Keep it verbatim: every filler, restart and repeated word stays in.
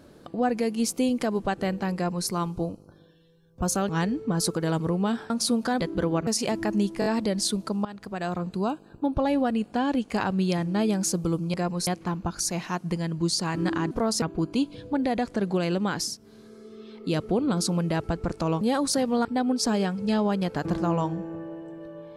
warga Gisting, Kabupaten Tanggamus, Lampung. Pasangan masuk ke dalam rumah, langsungkan dan berwarnasi akad nikah dan sungkeman kepada orang tua, mempelai wanita Rika Amiyana yang sebelumnya gamusnya tampak sehat dengan busana adat proses putih mendadak tergulai lemas. Ia pun langsung mendapat pertolongannya usai melahirkan, namun sayang nyawanya tak tertolong.